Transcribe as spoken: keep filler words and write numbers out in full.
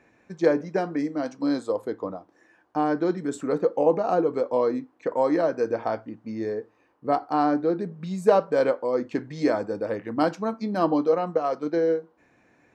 جدیدم به این مجموعه اضافه کنم. اعدادی به صورت آب علاوه آی که آی عدد حقیقیه و اعداد بی ضرب در آی که بی عدد حقیقی. مجبورم این نمادارم به اعداد